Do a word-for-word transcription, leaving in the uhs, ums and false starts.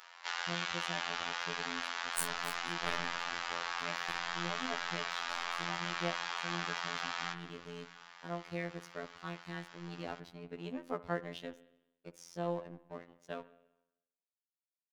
twenty percent of activities itself internet with video pitch, and I'm going to get someone's attention immediately. I don't care if it's for a podcast or media opportunity, but even for partnerships, it's so important. So